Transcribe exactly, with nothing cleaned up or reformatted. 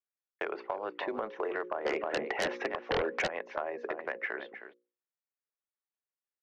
It was followed two months later by a Fantastic Four Giant Size Adventures.